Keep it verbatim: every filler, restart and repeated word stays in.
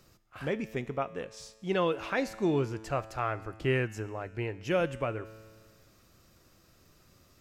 maybe think about this. You know, high school is a tough time for kids and like being judged by their